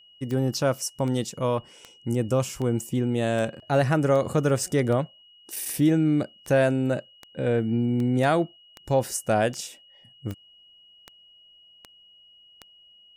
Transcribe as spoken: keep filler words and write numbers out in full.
Nie trzeba wspomnieć o niedoszłym filmie Alejandro Jodorowskiego. Film ten y, miał powstać w